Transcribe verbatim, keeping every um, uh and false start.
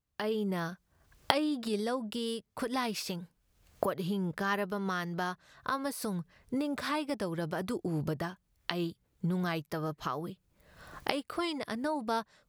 ꯑꯩꯅ ꯑꯩꯒꯤ ꯂꯧꯒꯤ ꯈꯨꯠꯂꯥꯏꯁꯤꯡ ꯀꯣꯠꯍꯤꯡ ꯀꯥꯔꯕ ꯃꯥꯟꯕ ꯑꯃꯁꯨꯡ ꯅꯤꯡꯈꯥꯏꯒꯗꯧꯔꯕ ꯑꯗꯨ ꯎꯕꯗ ꯑꯩ ꯅꯨꯡꯉꯥꯏꯇꯕ ꯐꯥꯎꯏ꯫ ꯑꯩꯈꯣꯏꯅ ꯑꯅꯧꯕ